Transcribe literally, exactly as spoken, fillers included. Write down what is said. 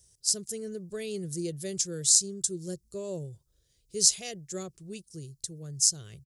Something in the brain of the adventurer seemed to let go. His head dropped weakly to one side.